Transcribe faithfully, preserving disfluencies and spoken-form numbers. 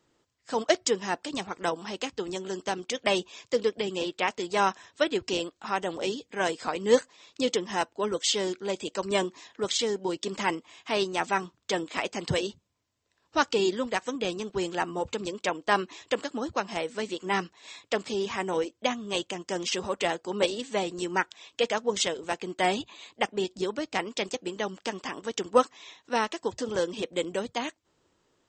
Không ít trường hợp các nhà hoạt động hay các tù nhân lương tâm trước đây từng được đề nghị trả tự do với điều kiện họ đồng ý rời khỏi nước, như trường hợp của luật sư Lê Thị Công Nhân, luật sư Bùi Kim Thành hay nhà văn Trần Khải Thanh Thủy. Hoa Kỳ luôn đặt vấn đề nhân quyền làm một trong những trọng tâm trong các mối quan hệ với Việt Nam, trong khi Hà Nội đang ngày càng cần sự hỗ trợ của Mỹ về nhiều mặt, kể cả quân sự và kinh tế, đặc biệt giữa bối cảnh tranh chấp Biển Đông căng thẳng với Trung Quốc và các cuộc thương lượng hiệp định đối tác